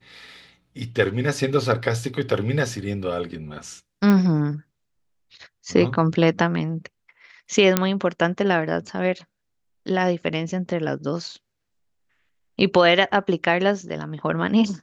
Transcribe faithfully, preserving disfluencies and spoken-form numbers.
Y terminas siendo sarcástico y terminas hiriendo a alguien más, Ujú. Sí, ¿no? completamente. Sí, es muy importante, la verdad, saber la diferencia entre las dos y poder a- aplicarlas de la mejor manera.